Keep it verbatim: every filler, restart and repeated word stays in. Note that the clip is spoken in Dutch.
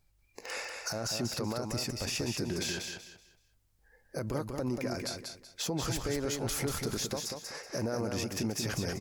Asymptomatische patiënten dus. Er brak paniek uit. Sommige spelers ontvluchtten de stad en namen de ziekte met zich mee.